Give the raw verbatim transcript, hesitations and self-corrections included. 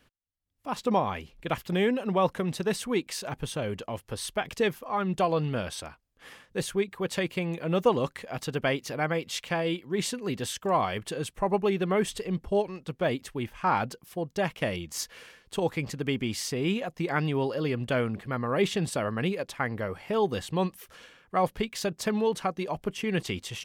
Fastyr Mie. Good afternoon and welcome to this week's episode of Perspective. I'm Dolan Mercer. This week we're taking another look at a debate at M H K recently described as probably the most important debate we've had for decades. Talking to the B B C at the annual Iliam Dhone commemoration ceremony at Hango Hill this month, Ralph Peake said Tynwald had the opportunity to